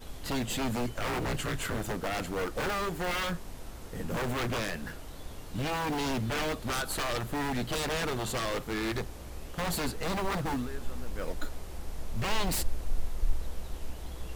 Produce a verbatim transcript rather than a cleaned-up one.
teach you the elementary truth of God's Word over and over again. You need milk, not solid food. You can't handle the solid food. Paul says anyone who lives on the milk, being